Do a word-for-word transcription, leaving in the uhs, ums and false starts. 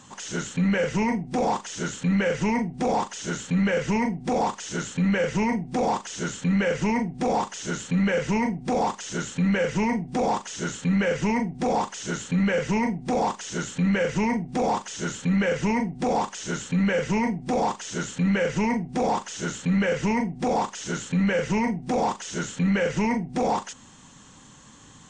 boxes, metal boxes, metal boxes, metal boxes, metal boxes, metal boxes, metal boxes, metal boxes, metal boxes, metal boxes, metal boxes, metal boxes, metal boxes, metal boxes, metal boxes, metal boxes, metal box.